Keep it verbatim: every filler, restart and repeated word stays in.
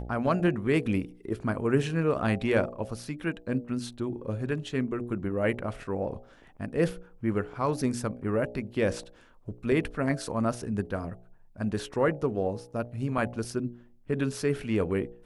I wondered vaguely if my original idea of a secret entrance to a hidden chamber could be right after all, and if we were housing some erratic guest who played pranks on us in the dark and destroyed the walls that he might listen hidden safely away